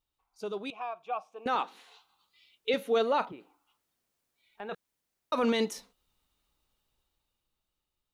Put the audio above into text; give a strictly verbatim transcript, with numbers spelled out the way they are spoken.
so that we have just enough, if we're lucky. And the government